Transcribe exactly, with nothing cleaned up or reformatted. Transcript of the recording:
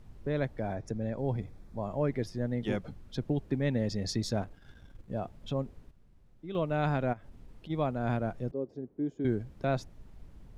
pelkää, että se menee ohi, vaan oikeasti se, niin kuin, se putti menee siihen sisään. Ja se on ilo nähdä, kiva nähdä ja toivottavasti pysyy tästä